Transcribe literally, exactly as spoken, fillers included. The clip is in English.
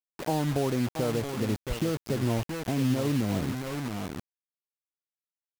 onboarding service that is pure signal and no noise.